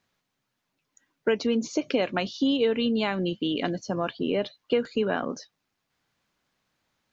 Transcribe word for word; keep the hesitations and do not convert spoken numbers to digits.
Rydw i'n sicr mai hi yw'r un iawn i fi yn y tymor hir, gewch chi weld.